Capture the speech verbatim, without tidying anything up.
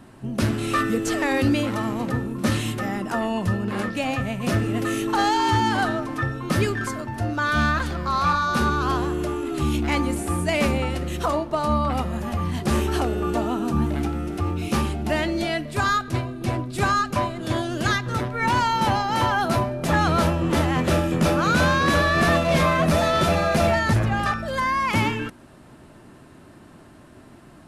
You turn me on and on again. Oh, you took my heart and you said, oh boy, oh boy. Then you dropped it, you dropped it like a broke toy. Oh yes, I got your play.